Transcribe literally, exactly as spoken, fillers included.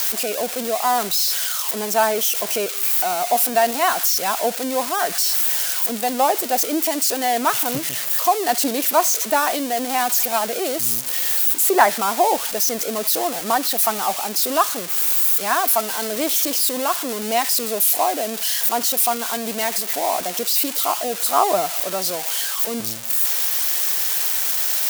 okay, open your arms. Und dann sage ich, okay, äh, offen dein Herz, ja, open your hearts. Und wenn Leute das intentionell machen, kommt natürlich, was da in dein Herz gerade ist, vielleicht mal hoch. Das sind Emotionen. Manche fangen auch an zu lachen. Ja, fangen an richtig zu lachen und merkst du so Freude. Und manche fangen an, die merken so, boah, da gibt es viel Trau- äh, Trauer oder so. Und